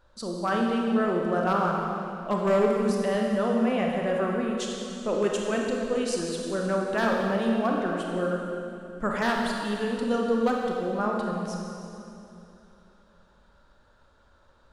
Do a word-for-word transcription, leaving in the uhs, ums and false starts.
'Twas a winding road led on, a road whose end no man had ever reached, but which went to places where no doubt many wonders were, perhaps even to the Delectable Mountains.